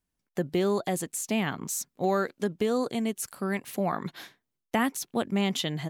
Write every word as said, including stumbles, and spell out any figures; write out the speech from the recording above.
The bill as it stands, or the bill in its current form. That's what Manchin